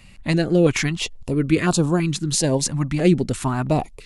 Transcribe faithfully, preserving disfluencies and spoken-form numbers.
and that lower trench they would be out of range themselves and would be able to fire back.